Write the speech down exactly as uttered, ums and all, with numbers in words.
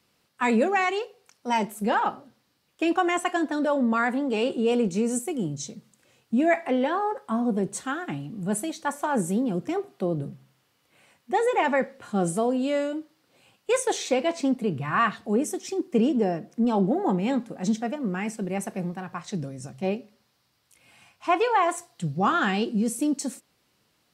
Are you ready? Let's go! Quem começa cantando é o Marvin Gaye e ele diz o seguinte: You're alone all the time. Você está sozinha o tempo todo. Does it ever puzzle you? Isso chega a te intrigar ou isso te intriga em algum momento? A gente vai ver mais sobre essa pergunta na parte dois, ok? Have you asked why you seem to